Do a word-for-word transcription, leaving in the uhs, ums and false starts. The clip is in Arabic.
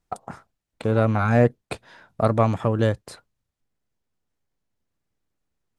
كده معاك أربع محاولات.